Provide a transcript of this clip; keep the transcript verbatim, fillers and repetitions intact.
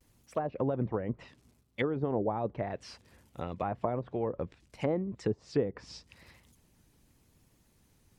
slash eleventh ranked Arizona Wildcats uh, by a final score of ten to six.